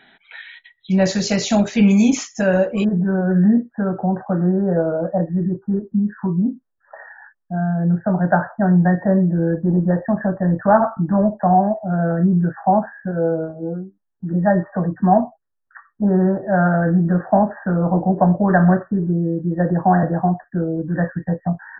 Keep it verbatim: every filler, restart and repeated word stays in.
une association féministe et de lutte contre les L G B T I-phobies. Euh, nous sommes répartis en une vingtaine de délégations sur le territoire, dont en euh, Île-de-France, euh, déjà historiquement. Et euh, l'Île-de-France euh, regroupe en gros la moitié des, des adhérents et adhérentes de, de l'association.